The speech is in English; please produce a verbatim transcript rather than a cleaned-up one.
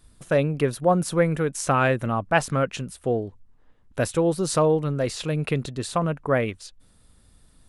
Thing gives one swing to its scythe and our best merchants fall. Their stores are sold and they slink into dishonoured graves.